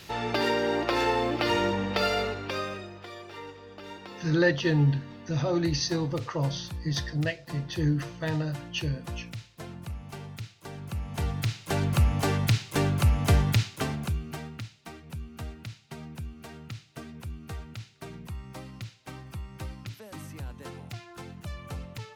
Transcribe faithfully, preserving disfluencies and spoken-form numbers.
The legend, the Holy Silver Cross, is connected to Fana Church.